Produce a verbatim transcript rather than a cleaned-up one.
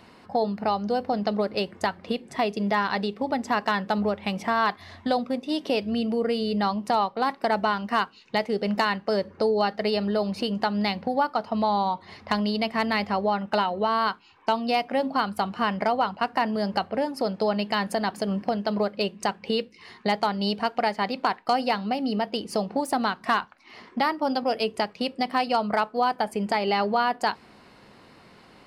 คมพร้อมด้วยพลตำรวจเอกจักรทิพย์ชัยจินดาอดีตผู้บัญชาการตำรวจแห่งชาติลงพื้นที่เขตมีนบุรีหนองจอกลาดกระบังค่ะและถือเป็นการเปิดตัวเตรียมลงชิงตำแหน่งผู้ว่ากทม.ทั้งนี้นะคะนายถาวรกล่าวว่าต้องแยกเรื่องความสัมพันธ์ระหว่างพรรคการเมืองกับเรื่องส่วนตัวในการสนับสนุนพลตำรวจเอกจักรทิพย์และตอนนี้พรรคประชาธิปัตย์ก็ยังไม่มีมติส่งผู้สมัครค่ะด้านพลตำรวจเอกจักรทิพย์นะคะยอมรับว่าตัดสินใจแล้วว่าจะ